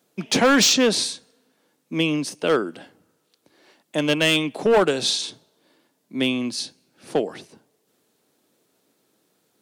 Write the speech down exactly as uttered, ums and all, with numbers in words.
Tertius means third, and the name Quartus means fourth.